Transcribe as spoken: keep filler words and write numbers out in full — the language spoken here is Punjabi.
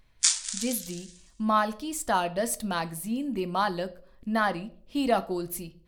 ਜਿਸ ਦੀ ਮਾਲਕੀ ਸਟਾਰਡਸਟ ਮੈਗਜ਼ੀਨ ਦੇ ਮਾਲਕ ਨਾਰੀ ਹੀਰਾ ਕੋਲ ਸੀ।